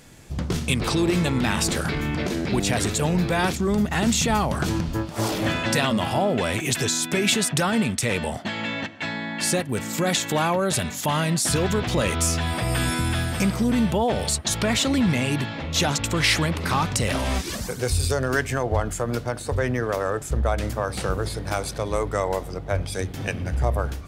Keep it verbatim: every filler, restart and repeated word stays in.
including the master, which has its own bathroom and shower. Down the hallway is the spacious dining table, set with fresh flowers and fine silver plates, including bowls specially made just for shrimp cocktail. This is an original one from the Pennsylvania Railroad from Dining Car Service and has the logo of the Pennsy in the cover.